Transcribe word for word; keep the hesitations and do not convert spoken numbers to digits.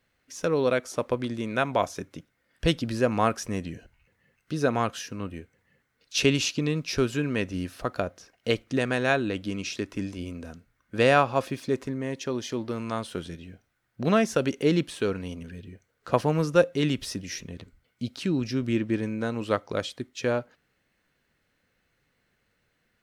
fiziksel olarak sapabildiğinden bahsettik. Peki bize Marx ne diyor? Bize Marx şunu diyor. Çelişkinin çözülmediği fakat eklemelerle genişletildiğinden veya hafifletilmeye çalışıldığından söz ediyor. Buna ise bir elips örneğini veriyor. Kafamızda elipsi düşünelim. İki ucu birbirinden uzaklaştıkça